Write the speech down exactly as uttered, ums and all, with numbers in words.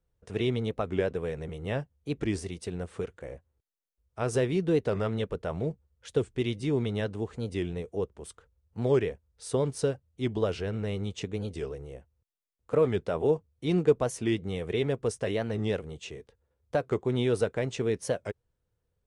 от времени поглядывая на меня и презрительно фыркая. А завидует она мне потому, что впереди у меня двухнедельный отпуск, море, солнце и блаженное ничегонеделание. Кроме того, Инга последнее время постоянно нервничает, так как у нее заканчивается